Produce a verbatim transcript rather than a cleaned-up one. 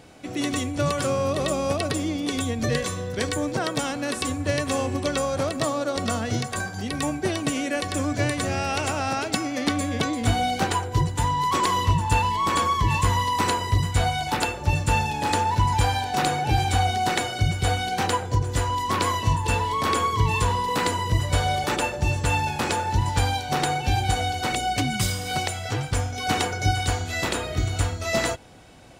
നിന്നോടോ നീ എൻ്റെ വെമ്പുന്ന മനസ്സിൻ്റെ നോവുകൾ ഓരോന്നോരോന്നായി നിൻ മുമ്പിൽ നിരത്തുകയായി.